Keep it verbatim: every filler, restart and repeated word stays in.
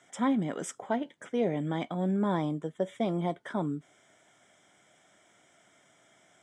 time it was quite clear in my own mind that the thing had come.